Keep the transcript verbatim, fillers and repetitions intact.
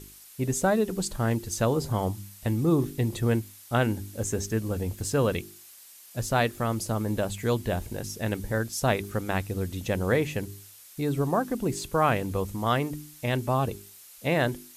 he decided it was time to sell his home and move into an unassisted living facility. Aside from some industrial deafness and impaired sight from macular degeneration, he is remarkably spry in both mind and body, and,